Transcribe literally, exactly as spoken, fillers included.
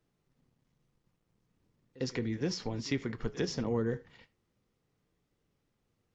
is going to be this one. See if we can put this in order.